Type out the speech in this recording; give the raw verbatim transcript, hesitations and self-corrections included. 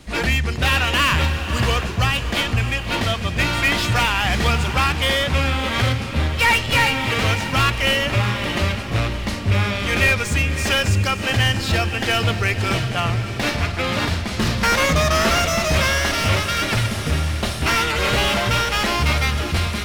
Believe it or not, we were right in the middle of a big fish fry. It was a rocket. Yeah, yeah, it was a rocket. You never seen such scuffling and shuffling till the break of dawn.